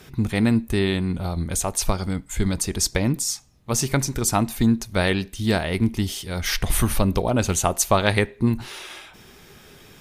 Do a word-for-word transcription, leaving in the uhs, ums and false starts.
Rennen den ähm, Ersatzfahrer für Mercedes-Benz, was ich ganz interessant finde, weil die ja eigentlich äh, Stoffel van Dorn als Ersatzfahrer hätten.